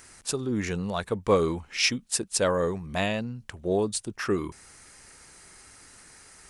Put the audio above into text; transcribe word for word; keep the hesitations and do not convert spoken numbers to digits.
Its illusion, like a bow, shoots its arrow, man, towards the true.